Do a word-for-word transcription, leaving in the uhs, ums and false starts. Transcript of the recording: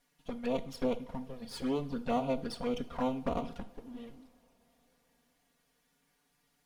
Die bemerkenswerten Kompositionen sind daher bis heute kaum beachtet geblieben.